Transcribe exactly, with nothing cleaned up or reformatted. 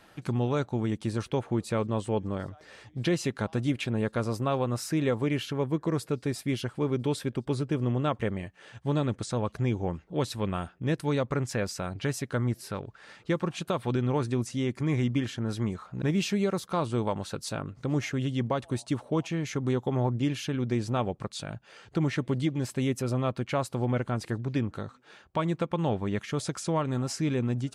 Кілька молекул, які зіштовхуються одна з одною. Джесіка, та дівчина, яка зазнала насилля, вирішила використати свій жахливий досвід у позитивному напрямі. Вона написала книгу. Ось вона. «Не твоя принцеса» Джесіка Мітчелл. Я прочитав один розділ цієї книги і більше не зміг. Навіщо я розказую вам усе це? Тому що її батько Стів хоче, щоб якомога більше людей знало про це. Тому що подібне стається занадто часто в американських будинках. Пані та панове, якщо сексуальне насилля над дітьми